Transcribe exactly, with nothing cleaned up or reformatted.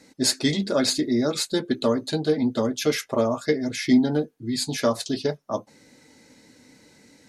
Es gilt als die erste bedeutende in deutscher Sprache erschienene wissenschaftliche Abhandlung.